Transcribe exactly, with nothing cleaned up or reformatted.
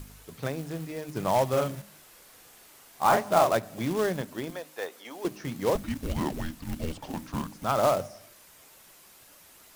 the Plains Indians and all them, I thought like we were in agreement that you would treat your people that way through those contracts, not us.